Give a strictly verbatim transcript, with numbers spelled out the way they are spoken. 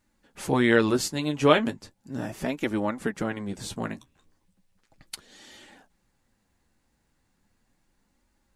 for your listening enjoyment. And I thank everyone for joining me this morning.